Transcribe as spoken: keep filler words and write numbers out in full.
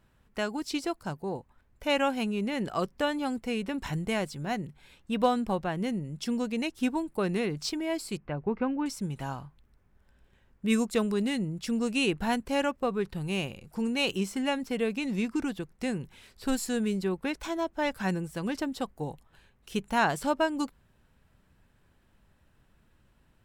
있다고 지적하고 테러 행위는 어떤 형태이든 반대하지만 이번 법안은 중국인의 기본권을 침해할 수 있다고 경고했습니다. 미국 정부는 중국이 반테러법을 통해 국내 이슬람 세력인 위구르족 등 소수 민족을 탄압할 가능성을 점쳤고 기타 서방국